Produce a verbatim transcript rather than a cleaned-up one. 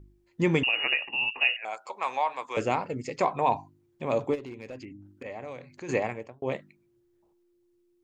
Như mình bảo với mẹ này, à, cốc nào ngon mà vừa giá thì mình sẽ chọn, đúng không? Nhưng mà ở quê thì người ta chỉ rẻ thôi, cứ rẻ là người ta mua ấy.